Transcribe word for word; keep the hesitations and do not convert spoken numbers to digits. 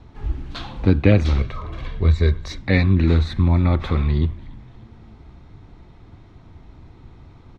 The desert, with its endless monotony.